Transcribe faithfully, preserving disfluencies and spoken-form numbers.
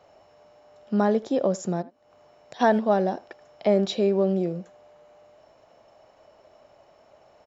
Maliki Osman, Tan Hwa Luck, and Chay Weng Yew.